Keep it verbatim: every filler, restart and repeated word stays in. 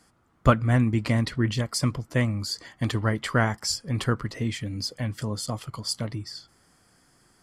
But men began to reject simple things and to write tracts, interpretations, and philosophical studies.